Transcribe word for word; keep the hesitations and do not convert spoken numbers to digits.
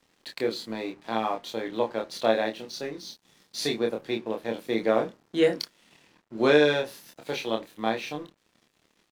gives me power to look at state agencies, see whether people have had a fair go. Yeah. With official information,